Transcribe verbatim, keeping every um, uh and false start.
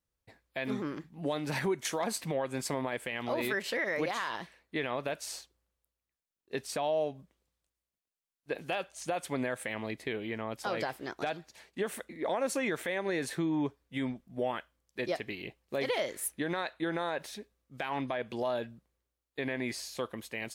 and mm-hmm. ones I would trust more than some of my family. Oh, for sure. Which, yeah. You know, that's, it's all, th- that's, that's when they're family too. You know, it's oh, like, definitely. That, your, honestly, your family is who you want it yep. to be. Like, it is. You're not, you're not bound by blood in any circumstance.